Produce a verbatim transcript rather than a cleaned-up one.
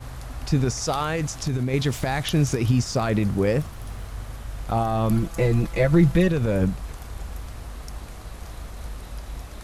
to the sides, to the major factions that he sided with. Um, and every bit of the